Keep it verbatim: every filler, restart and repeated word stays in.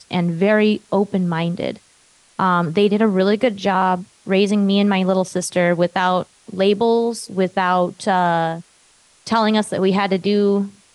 and very open-minded. Um, they did a really good job raising me and my little sister without labels, without uh, telling us that we had to do